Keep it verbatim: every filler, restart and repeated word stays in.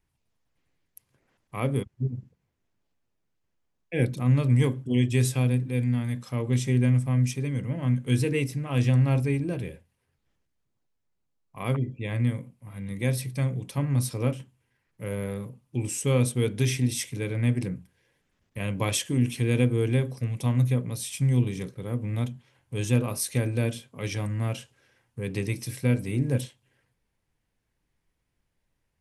Abi evet, anladım. Yok, böyle cesaretlerini, hani kavga şeylerini falan bir şey demiyorum ama hani özel eğitimli ajanlar değiller ya. Abi yani hani gerçekten utanmasalar e, uluslararası böyle dış ilişkilere, ne bileyim, yani başka ülkelere böyle komutanlık yapması için yollayacaklar ha. Bunlar özel askerler, ajanlar ve dedektifler değiller.